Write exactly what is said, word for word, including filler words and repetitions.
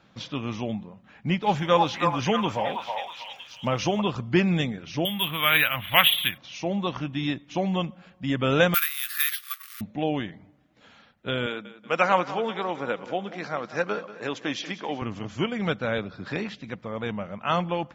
ernstige zonde. Niet of je wel eens in de zonde valt, maar zondige bindingen, zondigen waar je aan vastzit, zondigen die je, zonden die je belemmeren in je geestelijke ontplooiing. Uh, maar daar gaan we het de volgende keer over hebben. De volgende keer gaan we het hebben, heel specifiek, over een vervulling met de Heilige Geest. Ik heb daar alleen maar een aanloop.